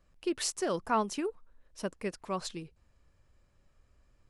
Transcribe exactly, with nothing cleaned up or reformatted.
"Keep still, can't you?" said Kit crossly.